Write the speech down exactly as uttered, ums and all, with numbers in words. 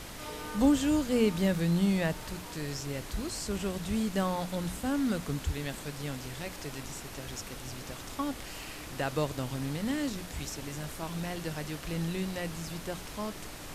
Bonjour et bienvenue à toutes et à tous. Aujourd'hui dans On Femme, comme tous les mercredis en direct de dix-sept heures jusqu'à dix-huit heures trente, d'abord dans Remue Ménage, et puis c'est les informels de Radio Pleine Lune à dix-huit heures trente